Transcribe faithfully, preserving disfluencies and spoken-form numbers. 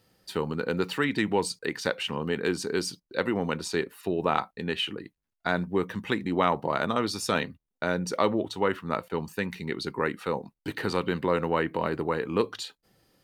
film, and, and the three D was exceptional. I mean, as as everyone went to see it for that initially, and were completely wowed by it, and I was the same. And I walked away from that film thinking it was a great film because I'd been blown away by the way it looked,